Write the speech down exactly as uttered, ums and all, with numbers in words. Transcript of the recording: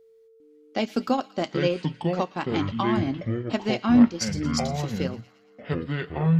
They forgot that lead, copper and iron have their own destinies to fulfill. Have their own